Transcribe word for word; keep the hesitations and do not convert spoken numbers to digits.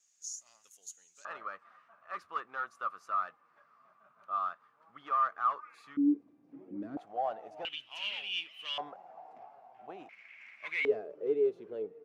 uh-huh. the full screen. But anyway, XSplit nerd stuff aside, uh, we are out to match one. It's gonna be Deity from. Wait. Okay. Yeah, A D H D playing